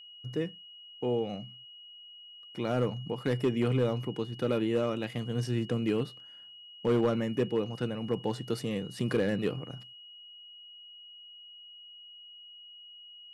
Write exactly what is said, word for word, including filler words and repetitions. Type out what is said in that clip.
O, claro, ¿vos crees que Dios le da un propósito a la vida o la gente necesita un Dios? O igualmente podemos tener un propósito sin, sin creer en Dios, ¿verdad?